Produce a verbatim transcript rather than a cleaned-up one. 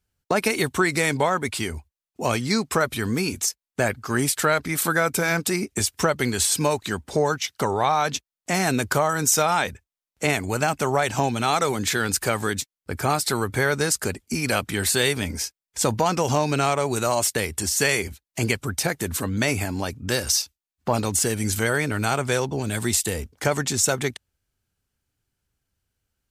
Like at your pregame barbecue. While you prep your meats, that grease trap you forgot to empty is prepping to smoke your porch, garage, and the car inside. And without the right home and auto insurance coverage, the cost to repair this could eat up your savings. So bundle home and auto with Allstate to save and get protected from mayhem like this. Bundled savings variant are not available in every state. Coverage is subject